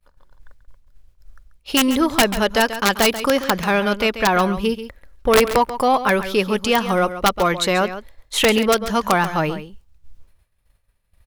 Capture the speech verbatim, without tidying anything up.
সিন্ধু সভ্যতাক আটাইতকৈ সাধাৰণতে প্ৰাৰম্ভিক, পৰিপক্ক আৰু শেহতীয়া হৰপ্পা পৰ্যায়ত শ্ৰেণীবদ্ধ কৰা হয়।